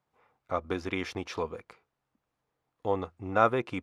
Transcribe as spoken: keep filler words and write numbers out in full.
a bezriešny človek. On naveky